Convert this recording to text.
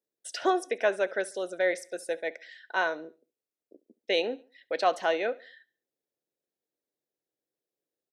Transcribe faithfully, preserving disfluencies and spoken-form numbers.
crystals because a crystal is a very specific um, thing, which I'll tell you.